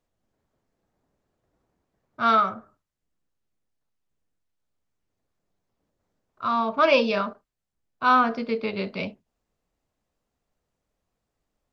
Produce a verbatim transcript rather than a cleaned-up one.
啊，哦，放点油。啊，对对对对对。